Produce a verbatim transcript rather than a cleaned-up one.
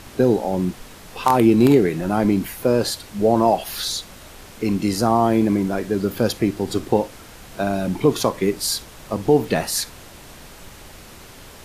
built on pioneering, and I mean first one-offs in design. I mean, like they're the first people to put um, plug sockets above desks.